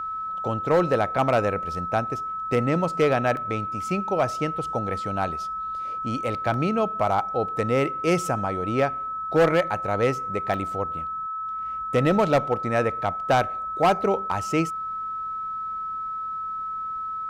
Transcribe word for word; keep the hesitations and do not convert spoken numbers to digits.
control de la Cámara de Representantes, tenemos que ganar veinticinco asientos congresionales. Y el camino para obtener esa mayoría corre a través de California. Tenemos la oportunidad de captar cuatro a seis